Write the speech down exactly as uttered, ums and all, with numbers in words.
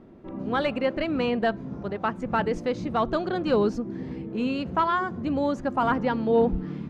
Uma alegria tremenda poder participar desse festival tão grandioso e falar de música, falar de amor.